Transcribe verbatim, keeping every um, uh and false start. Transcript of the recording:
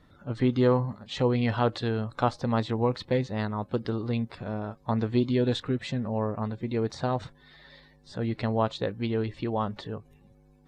a video showing you how to customize your workspace, and I'll put the link uh, on the video description or on the video itself, so you can watch that video if you want to.